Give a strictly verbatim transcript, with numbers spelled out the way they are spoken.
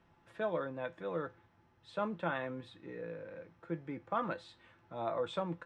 filler, and that filler sometimes uh, could be pumice uh, or some